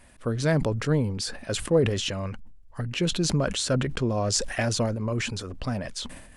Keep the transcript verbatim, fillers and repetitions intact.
For example, dreams, as Freud has shown, are just as much subject to laws as are the motions of the planets.